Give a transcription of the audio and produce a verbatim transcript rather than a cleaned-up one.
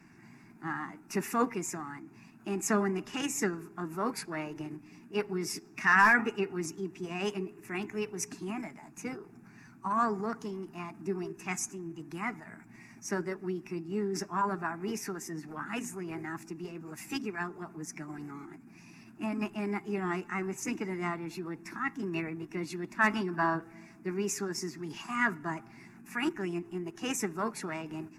uh, to focus on. And so in the case of, of Volkswagen, it was CARB, it was E P A, and frankly, it was Canada too, all looking at doing testing together so that we could use all of our resources wisely enough to be able to figure out what was going on. And, and you know, I, I was thinking of that as you were talking, Mary, because you were talking about the resources we have, but frankly, in, in the case of Volkswagen,